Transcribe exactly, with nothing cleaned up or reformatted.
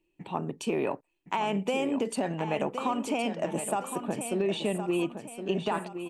upon material, and then determine the metal content of the subsequent solution with inductive